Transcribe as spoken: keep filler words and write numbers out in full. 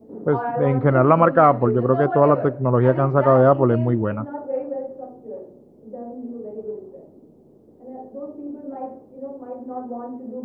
Pues en general la marca Apple, yo creo que toda la tecnología que han sacado de Apple es muy buena. Not very well structured. It doesn't give a very good effect. And uh, those people might, you know, might not want to do